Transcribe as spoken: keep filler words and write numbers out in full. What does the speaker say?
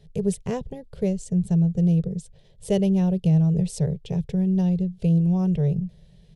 It was Abner, Chris, and some of the neighbors, setting out again on their search after a night of vain wandering.